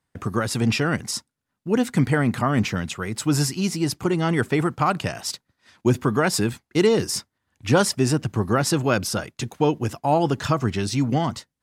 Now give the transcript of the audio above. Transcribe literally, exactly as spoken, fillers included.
Progressive Insurance. What if comparing car insurance rates was as easy as putting on your favorite podcast? With Progressive, it is. Just visit the Progressive website to quote with all the coverages you want.